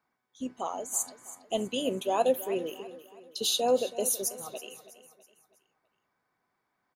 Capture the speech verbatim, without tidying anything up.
He paused, and beamed rather freely, to show that this was comedy.